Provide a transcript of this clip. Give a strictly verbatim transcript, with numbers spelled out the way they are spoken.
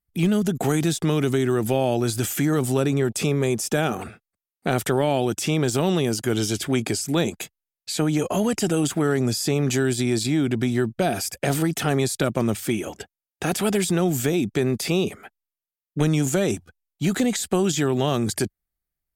You know, the greatest motivator of all is the fear of letting your teammates down. After all, a team is only as good as its weakest link. So you owe it to those wearing the same jersey as you to be your best every time you step on the field. That's why there's no vape in team. When you vape, you can expose your lungs to